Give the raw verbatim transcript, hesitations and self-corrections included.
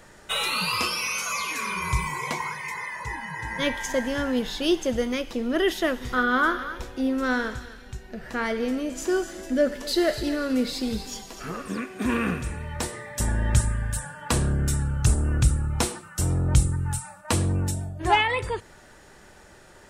Neki sad ima mišiće, da neki mršav. A ima haljenicu, dok Č ima mišiće. Veliko